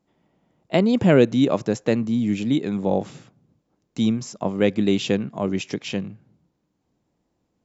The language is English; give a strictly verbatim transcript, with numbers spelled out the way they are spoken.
any parody of the standee usually involve themes of regulation or restriction